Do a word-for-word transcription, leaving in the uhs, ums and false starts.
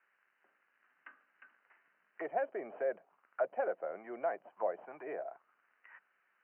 It has been said, a telephone unites voice and ear.